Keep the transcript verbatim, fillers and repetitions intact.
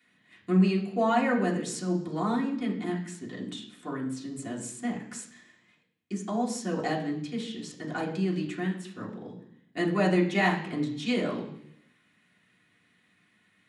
When we inquire whether so blind an accident, for instance as sex, is also adventitious and ideally transferable, and whether Jack and Jill